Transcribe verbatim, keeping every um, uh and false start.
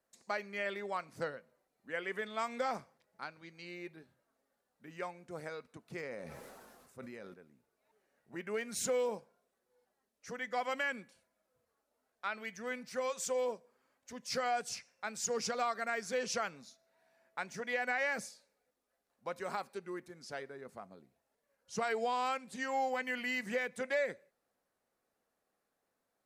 by nearly one-third. We are living longer, and we need the young to help to care for the elderly. We're doing so through the government, and we're doing so through church and social organizations, and through the N I S. But you have to do it inside of your family. So I want you, when you leave here today,